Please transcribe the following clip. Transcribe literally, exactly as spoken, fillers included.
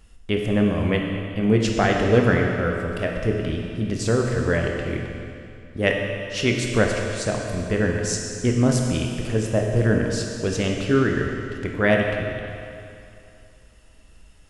if in a moment in which by delivering her from captivity he deserved her gratitude, yet she expressed herself in bitterness, it must be because that bitterness was anterior to the gratitude.